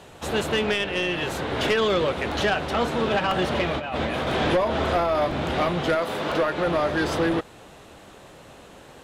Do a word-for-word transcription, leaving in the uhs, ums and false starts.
This thing, man, it is killer looking. Jeff, tell us a little bit of how this came about, man. Well, uh, I'm Jeff Drugman, obviously.